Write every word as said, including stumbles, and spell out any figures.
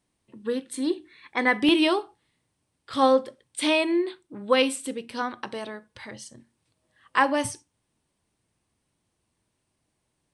Riptide and a video called ten ways to become a better person. I was